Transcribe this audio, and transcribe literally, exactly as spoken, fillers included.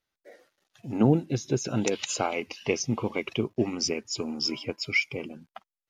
Nun ist es an der Zeit, dessen korrekte Umsetzung sicherzustellen.